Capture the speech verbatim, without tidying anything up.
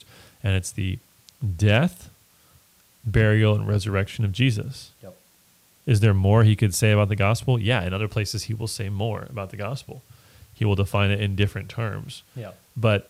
And it's the death, burial, and resurrection of Jesus. Yep. Is there more he could say about the gospel? Yeah, in other places he will say more about the gospel. He will define it in different terms. Yeah. But